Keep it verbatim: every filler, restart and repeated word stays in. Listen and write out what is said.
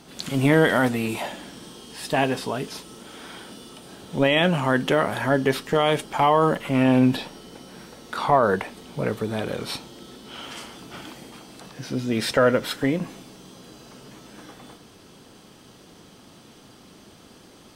And here are the status lights. LAN, hard, hard disk drive, power, and card, whatever that is. This is the startup screen.